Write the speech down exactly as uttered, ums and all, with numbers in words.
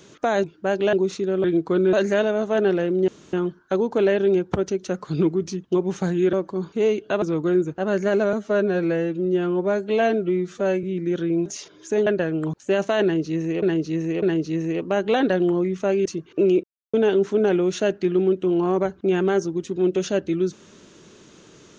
bakulangushilo ngikone badlala abafana la eminyango akukho la iring eprotector khona ukuthi ngoba ufakiroko hey abazokwenza abadlala abafana la eminyango bakulanda uyifakile iring senganda ngqo siyafana nje nje nje bakulanda ngqo uyifakithi ngifuna ngifuna lo ushadile umuntu ngoba ngiyamazi ukuthi umuntu oshadile